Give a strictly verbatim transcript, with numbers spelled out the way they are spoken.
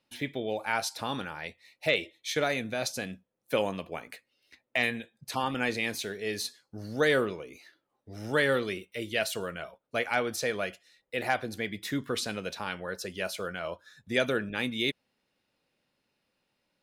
people will ask Tom and I, hey, should I invest in fill in the blank? And Tom and I's answer is rarely, rarely a yes or a no. Like I would say like it happens maybe two percent of the time where it's a yes or a no. The other ninety-eight